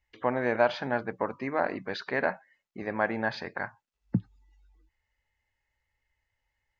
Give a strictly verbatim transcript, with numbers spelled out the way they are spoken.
Dispone de dársenas deportiva y pesquera y de marina seca.